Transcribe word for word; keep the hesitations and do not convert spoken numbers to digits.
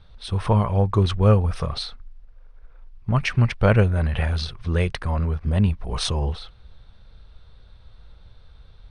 So far all goes well with us. Much, much better than it has of late gone with many poor souls.